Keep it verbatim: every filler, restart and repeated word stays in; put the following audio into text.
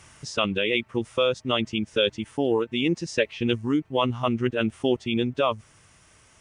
Sunday, April first, nineteen thirty-four, at the intersection of Route one hundred fourteen and Dove.